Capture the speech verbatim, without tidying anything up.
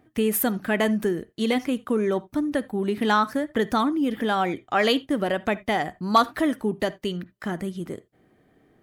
தேசம் கடந்து இலங்கைக்குள் ஒப்பந்த கூலிகளாக பிரித்தானியர்களால் அழைத்து வரப்பட்ட மக்கள் கூட்டத்தின் கதை இது.